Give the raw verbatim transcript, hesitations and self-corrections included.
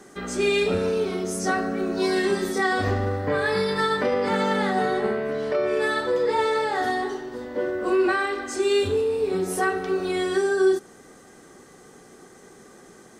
Tears stop and use up my love, love, love. Oh, my tears stop and use.